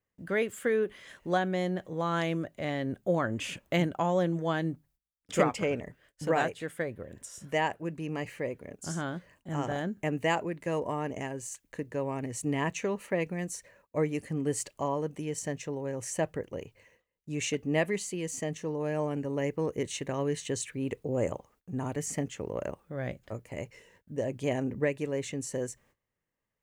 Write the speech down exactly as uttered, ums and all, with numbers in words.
grapefruit, lemon, lime, and orange, and all in one container. Dropper. So right. That's your fragrance. That would be my fragrance. Uh-huh. And uh, then? And that would go on as, could go on as natural fragrance, or you can list all of the essential oils separately. You should never see essential oil on the label. It should always just read oil, not essential oil. Right. Okay. The, again, regulation says